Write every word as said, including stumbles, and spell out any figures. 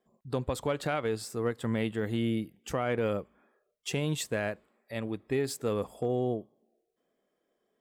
Don Pascual Chavez, the rector major, he tried to change that. And with this, the whole